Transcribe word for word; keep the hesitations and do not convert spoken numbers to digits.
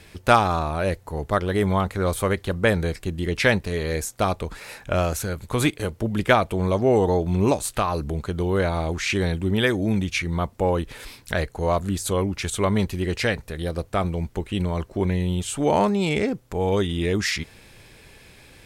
In realtà, ecco, parleremo anche della sua vecchia band, perché di recente è stato uh, così uh, pubblicato un lavoro, un lost album che doveva uscire nel duemilaundici, ma poi ecco ha visto la luce solamente di recente, riadattando un pochino alcuni suoni, e poi è uscito